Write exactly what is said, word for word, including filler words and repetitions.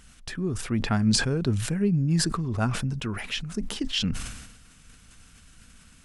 two or three times heard a very musical laugh in the direction of the kitchen.